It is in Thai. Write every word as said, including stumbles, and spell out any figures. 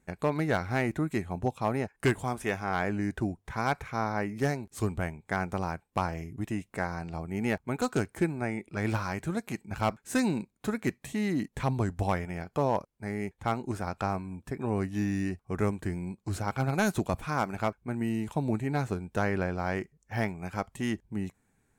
ก็ไม่อยากให้ธุรกิจของพวกเขาเนี่ยเกิดความเสียหายหรือถูกท้าทายแย่งส่วนแบ่งการตลาดไปวิธีการเหล่านี้เนี่ยมันก็เกิดขึ้นในหลายๆธุรกิจนะครับซึ่งธุรกิจที่ทำบ่อยๆเนี่ยก็ในทั้งอุตสาหกรรมเทคโนโลยีรวมถึงอุตสาหกรรมทางด้านสุขภาพนะครับมันมีข้อมูลที่น่าสนใจหลายๆแห่งนะครับที่มี